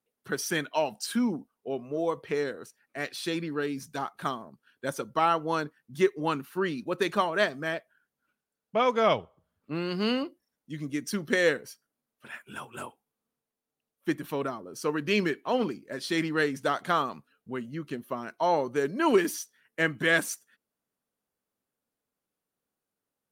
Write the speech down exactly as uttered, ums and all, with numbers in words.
percent off two or more pairs at shady rays dot com. That's a buy one, get one free. What they call that, Matt? BOGO. Mm-hmm. You can get two pairs for that low, low fifty-four dollars. So redeem it only at shady rays dot com, where you can find all their newest and best